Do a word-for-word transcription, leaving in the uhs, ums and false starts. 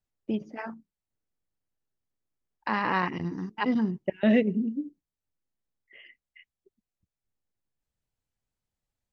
Vì sao? À à à, à. Trời ơi.